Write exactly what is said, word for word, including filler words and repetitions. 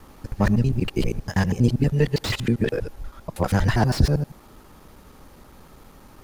Money became an independent distributor of analyzer.